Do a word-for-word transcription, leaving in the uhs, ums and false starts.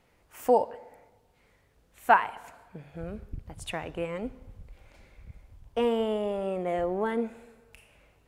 four, five. Mm-hmm. Let's try again. And uh, one,